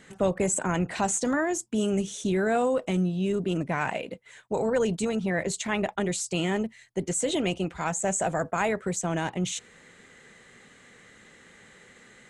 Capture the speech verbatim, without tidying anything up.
focus on customers being the hero and you being the guide. What we're really doing here is trying to understand the decision-making process of our buyer persona and